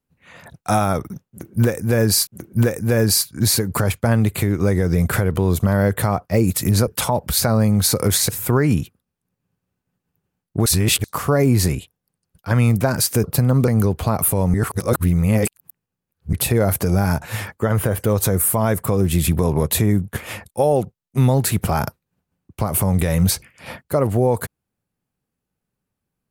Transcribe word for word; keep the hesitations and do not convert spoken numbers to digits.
Uh, th- there's th- there's so Crash Bandicoot, Lego The Incredibles, Mario Kart eight is a top selling sort of three, which is crazy. I mean, that's the to number single platform. You're remake two after that, Grand Theft Auto five, Call of Duty World War Two, all multi-plat platform games. God of War